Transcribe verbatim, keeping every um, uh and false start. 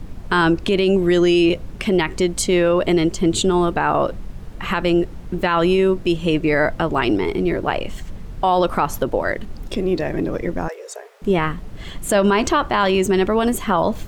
um, getting really connected to and intentional about having value behavior alignment in your life all across the board. Can you dive into what your values are? Yeah. So my top values, my number one is health.